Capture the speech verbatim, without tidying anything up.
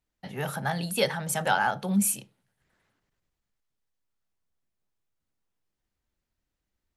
感觉很难理解他们想表达的东西。